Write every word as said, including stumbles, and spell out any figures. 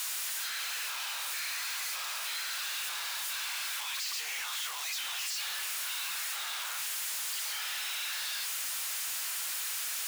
Why today after all these months?